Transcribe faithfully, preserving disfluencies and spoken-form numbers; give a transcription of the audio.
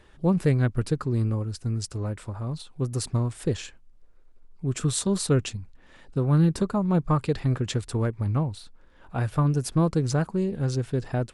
One thing I particularly noticed in this delightful house was the smell of fish, which was so searching that when I took out my pocket handkerchief to wipe my nose, I found it smelled exactly as if it had